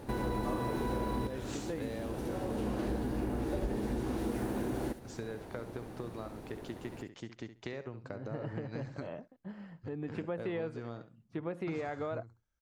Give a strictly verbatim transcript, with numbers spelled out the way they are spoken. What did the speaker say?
Você deve ficar o tempo todo lá no que, que, que, que, que, que quer um cadáver, né? É. Tipo assim, É bom eu- demais. tipo assim, agora,